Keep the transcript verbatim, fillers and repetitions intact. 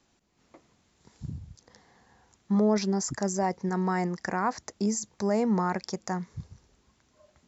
можно сказать на minecraft из плеймаркета